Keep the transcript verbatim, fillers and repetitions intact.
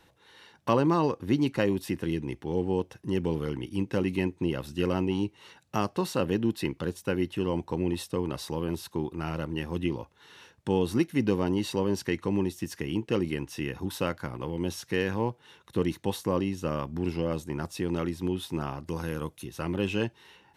Ale mal vynikajúci triedny pôvod, nebol veľmi inteligentný a vzdelaný a to sa vedúcim predstaviteľom komunistov na Slovensku náramne hodilo. Po zlikvidovaní slovenskej komunistickej inteligencie Husáka a Novomeského, ktorých poslali za buržoázny nacionalizmus na dlhé roky za mreže,